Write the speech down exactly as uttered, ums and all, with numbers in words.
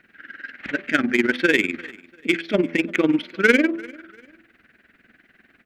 that can be received. If something comes through,